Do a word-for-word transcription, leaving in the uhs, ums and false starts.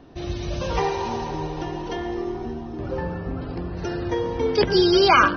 这第一呀、啊，